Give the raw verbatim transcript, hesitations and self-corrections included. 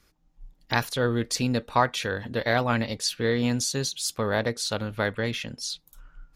After a routine departure, the airliner experiences sporadic sudden vibrations.